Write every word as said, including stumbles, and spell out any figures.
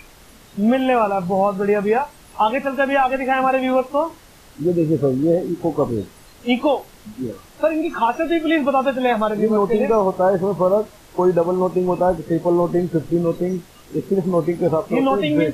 मिलने वाला है। बहुत बढ़िया भैया, आगे चलते भैया, आगे दिखाएं हमारे व्यूअर्स को। ये देखिए सर, ये है इको का पेड़। इको सर, इनकी खासियत भी प्लीज बताते चले हमारे व्यूअर्स। नोटिंग का होता है इसमें फर्क, कोई डबल नोटिंग होता है, triple noting, fifty noting, six noting के साथ। ये नोटिंग